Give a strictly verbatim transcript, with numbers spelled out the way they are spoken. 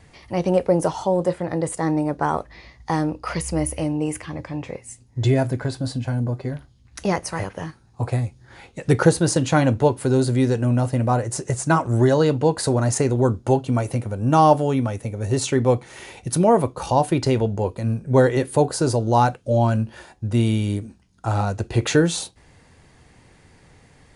And I think it brings a whole different understanding about um, Christmas in these kind of countries. Do you have the Christmas in China book here? Yeah, it's right up there. Okay. The Christmas in China book, for those of you that know nothing about it, it's, it's not really a book. So when I say the word book, you might think of a novel, you might think of a history book. It's more of a coffee table book, and where it focuses a lot on the, uh, the pictures.